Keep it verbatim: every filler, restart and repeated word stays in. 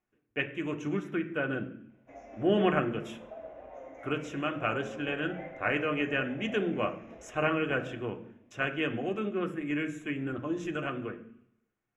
뺏기고 죽을 수도 있다는 모험을 한 거죠. 그렇지만 바르실레는 다윗 왕에 대한 믿음과 사랑을 가지고 자기의 모든 것을 잃을 수 있는 헌신을 한 거예요.